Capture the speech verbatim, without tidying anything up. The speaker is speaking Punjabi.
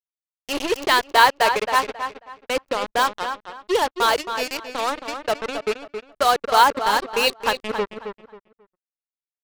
ਇਹ ਸ਼ਾਨਦਾਰ ਲੱਗ ਰਿਹਾ ਹੈ। ਮੈਂ ਚਾਹੁੰਦਾ ਹਾਂ ਕਿ ਅਲਮਾਰੀ ਮੇਰੇ ਸੌਣ ਦੇ ਕਮਰੇ ਵਿੱਚ ਸੌਜਵਾਦ ਨਾਲ ਮੇਲ ਖਾਂਦੀ ਹੋਵੇ।